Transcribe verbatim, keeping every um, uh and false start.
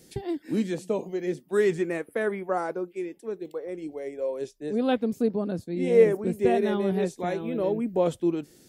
We just over this bridge in that ferry ride. Don't get it twisted. But anyway, though, it's this. We let them sleep on us for years. Yeah, we did. And then it's like, you know, we bust through the